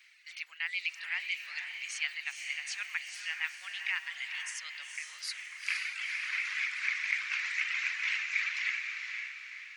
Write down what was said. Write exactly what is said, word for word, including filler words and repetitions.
El Tribunal Electoral del Poder Judicial de la Federación, magistrada Mónica Aralí Soto Fregoso.